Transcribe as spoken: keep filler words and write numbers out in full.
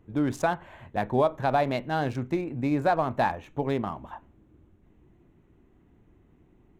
deux cents. La coop travaille maintenant à ajouter des avantages pour les membres.